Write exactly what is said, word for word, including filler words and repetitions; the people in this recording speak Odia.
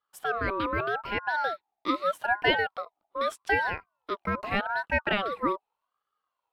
ସେ ମନେ ମନେ ଭାବିଲେ ଏହି ଶୃଗାଳଟି ନିଶ୍ଚୟ ଏକ ଧାର୍ମିକ ପ୍ରାଣୀ ହୋଇ